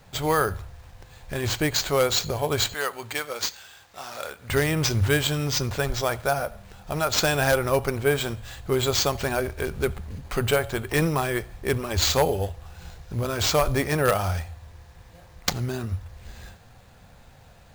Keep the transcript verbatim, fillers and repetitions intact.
His Word. And he speaks to us. The Holy Spirit will give us uh, dreams and visions and things like that. I'm not saying I had an open vision. It was just something I, it, that projected in my in my soul when I saw the inner eye. Amen.